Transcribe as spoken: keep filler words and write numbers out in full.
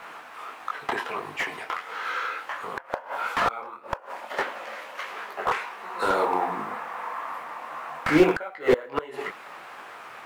С этой стороны ничего нет. Вин Катли одна из